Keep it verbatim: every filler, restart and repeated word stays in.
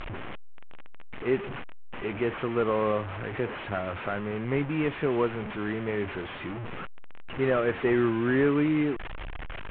it it gets a little, it gets tough. I mean, maybe if it wasn't three, maybe if it was two. You know, if they really